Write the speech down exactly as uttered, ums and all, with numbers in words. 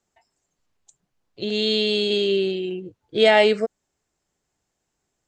E, e aí